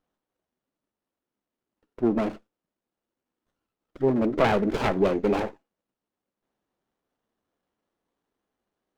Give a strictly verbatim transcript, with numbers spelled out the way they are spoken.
ดูไหมเรื่องมันกลายเป็นข่าวใหญ่ไปแล้ว